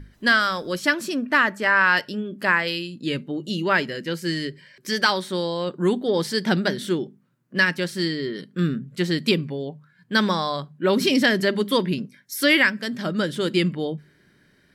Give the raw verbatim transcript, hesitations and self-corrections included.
那我相信大家应该也不意外的就是知道说，如果是藤本树，那就是嗯就是电波。那么龙信生的这部作品虽然跟藤本树的电波